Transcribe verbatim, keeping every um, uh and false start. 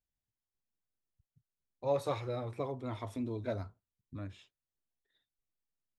اه صح، ده انا بتلخبط بين الحرفين دول، جدع. ماشي.